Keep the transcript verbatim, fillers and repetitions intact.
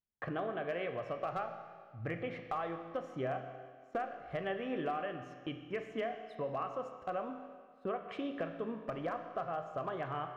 खनौ नगरे वसतः British आयुक्तस्य sir Henry Lawrence इत्यस्य स्ववासस्थलं सुरक्षीकर्तुं पर्याप्तः समयः